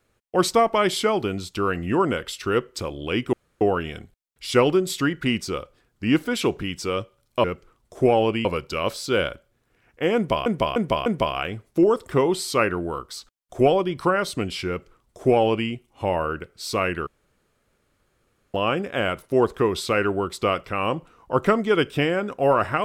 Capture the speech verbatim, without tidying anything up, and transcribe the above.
Or stop by Sheldon's during your next trip to Lake Orion. Sheldon Street Pizza, the official pizza of quality of a Duff said. And by, and by, and by, and by Fourth Coast Cider Works, quality craftsmanship, quality hard cider. Line at fourth coast cider works dot com or come get a can or a house